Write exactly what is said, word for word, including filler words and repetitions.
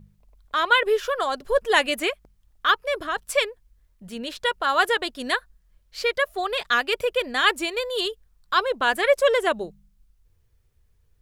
আমার ভীষণ অদ্ভুত লাগে যে আপনি ভাবছেন জিনিসটা পাওয়া যাবে কিনা সেটা ফোনে আগে থেকে না জেনে নিয়েই আমি বাজারে চলে যাব।